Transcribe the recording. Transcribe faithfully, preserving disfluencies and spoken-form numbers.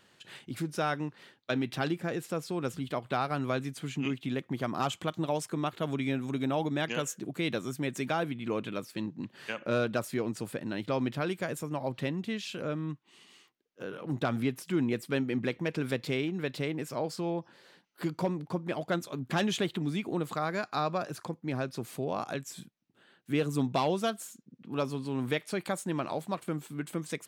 Ich würde sagen, bei Metallica ist das so. Das liegt auch daran, weil sie zwischendurch die Leck mich am Arschplatten rausgemacht haben, wo, die, wo du genau gemerkt ja. hast, okay, das ist mir jetzt egal, wie die Leute das finden, ja. äh, dass wir uns so verändern. Ich glaube, Metallica ist das noch authentisch ähm, äh, und dann wird's dünn. Jetzt wenn im Black Metal Vertain, Vertain ist auch so, kommt, kommt mir auch ganz, keine schlechte Musik, ohne Frage, aber es kommt mir halt so vor, als wäre so ein Bausatz oder so, so ein Werkzeugkasten, den man aufmacht für, mit fünf, sechs